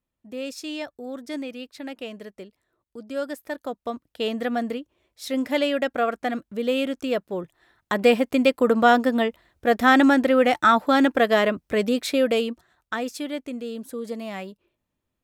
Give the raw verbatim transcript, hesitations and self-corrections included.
ദേശീയ ഊർജ്ജ നിരീക്ഷണ കേന്ദ്രത്തിൽ ഉദ്യോഗസ്ഥർക്കൊപ്പം കേന്ദ്രമന്ത്രി ശൃംഖലയുടെ പ്രവർത്തനം വിലയിരുത്തിയപ്പോൾ അദ്ദേഹത്തിന്റെ കുടുംബാംഗങ്ങൾ പ്രധാനമന്ത്രിയുടെ ആഹ്വാനപ്രകാരം പ്രതീക്ഷയുടെയും ഐശ്വര്യത്തിന്റെയും സൂചനയായി